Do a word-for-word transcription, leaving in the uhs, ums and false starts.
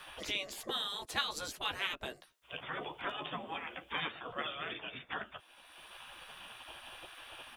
Gene Small tells us what happened. The tribal council wanted to pass a resolution